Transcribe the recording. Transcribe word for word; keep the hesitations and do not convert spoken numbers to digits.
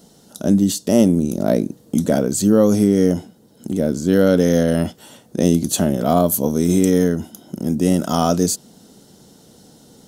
understand me. Like, you got a zero here, you got a zero there, then you can turn it off over here, and then all this.